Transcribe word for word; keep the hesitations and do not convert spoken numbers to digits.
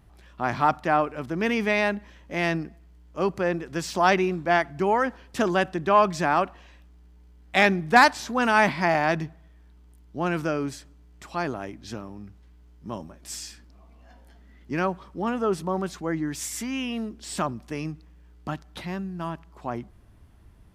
I hopped out of the minivan and opened the sliding back door to let the dogs out. And that's when I had one of those Twilight Zone moments. You know, one of those moments where you're seeing something but cannot quite